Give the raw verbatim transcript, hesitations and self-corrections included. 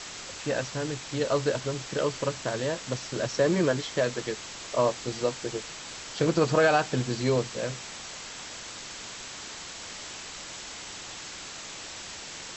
في اسامي كتير، قصدي افلام كتير قوي اتفرجت عليها، بس الاسامي ماليش فيها قد كده. اه بالظبط كده، عشان كنت بتفرج عليها على التلفزيون، فاهم.